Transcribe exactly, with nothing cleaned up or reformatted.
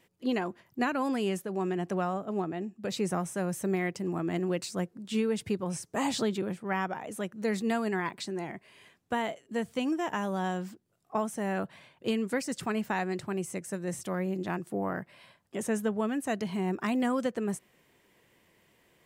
you know, not only is the woman at the well a woman, but she's also a Samaritan woman, which like Jewish people, especially Jewish rabbis, like there's no interaction there. But the thing that I love also in verses twenty-five and twenty-six of this story in John four, it says, the woman said to him, I know that the Messiah